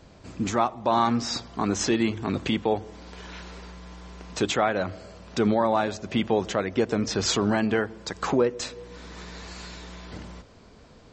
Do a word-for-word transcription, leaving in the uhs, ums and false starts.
drop bombs on the city, on the people, to try to demoralize the people, to try to get them to surrender, to quit.